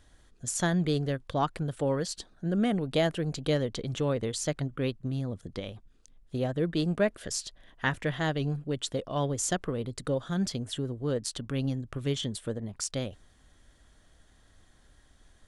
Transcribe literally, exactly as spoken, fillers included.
the sun being their clock in the forest, and the men were gathering together to enjoy their second great meal of the day, the other being breakfast, after having which they always separated to go hunting through the woods to bring in the provisions for the next day.